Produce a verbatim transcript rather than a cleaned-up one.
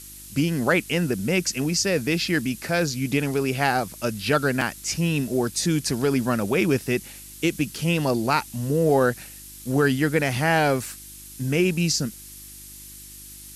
being right in the mix. And we said this year, because you didn't really have a juggernaut team or two to really run away with it, it became a lot more where you're going to have maybe some